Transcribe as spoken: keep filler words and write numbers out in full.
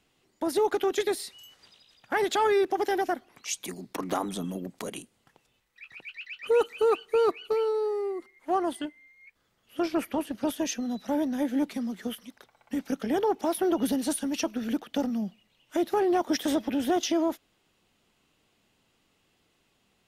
Пази го като очите си. Хайде, чао и попътен вятър. Ще го продам за много пари. Хвана се. Всъщност този пръстен ще му направи най-великия магиосник. Но е прекалено опасно да го занеса сами чак до Велико Търново. А и това ли някой ще заподозре, че е в...